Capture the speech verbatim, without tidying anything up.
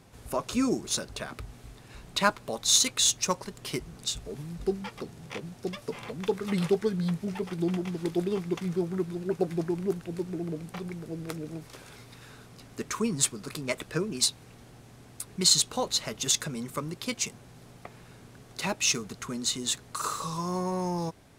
Fuck you, said Tap. Tap bought six chocolate kittens. The twins were looking at the ponies. Missus Potts had just come in from the kitchen. Tap showed the twins his car.